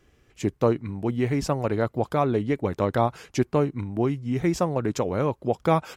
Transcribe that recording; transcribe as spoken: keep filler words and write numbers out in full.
絕對唔會以犧牲我哋嘅國家利益為代價，絕對唔會以犧牲我哋作為一個國家